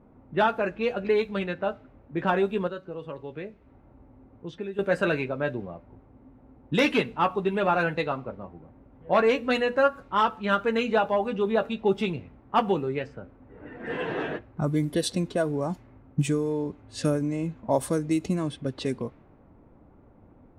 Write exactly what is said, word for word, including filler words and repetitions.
जा करके अगले एक महीने तक भिखारियों की मदद करो सड़कों पे, उसके लिए जो पैसा लगेगा मैं दूंगा आपको, लेकिन आपको दिन में बारह घंटे काम करना होगा और एक महीने तक आप यहाँ पे नहीं जा पाओगे, जो भी आपकी कोचिंग है। अब बोलो यस सर। अब इंटरेस्टिंग क्या हुआ, जो सर ने ऑफर दी थी ना उस बच्चे को,